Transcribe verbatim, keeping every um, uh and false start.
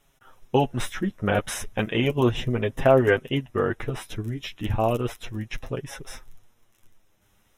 OpenStreetMaps enable humanitarian aid workers to reach the hardest to reach places.